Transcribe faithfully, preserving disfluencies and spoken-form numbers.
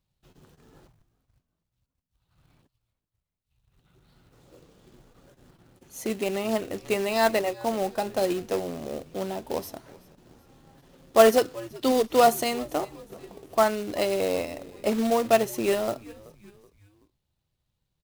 Sí, tienen, tienden a tener como un cantadito, como una cosa. Por eso tu, tu acento cuando, es muy parecido